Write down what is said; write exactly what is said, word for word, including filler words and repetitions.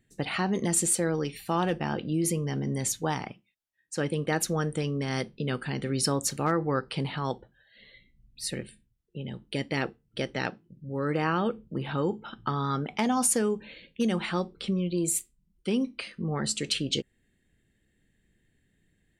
but haven't necessarily thought about using them in this way. So I think that's one thing that, you know, kind of the results of our work can help sort of, you know, get that get that word out, we hope, um, and also, you know, help communities think more strategic.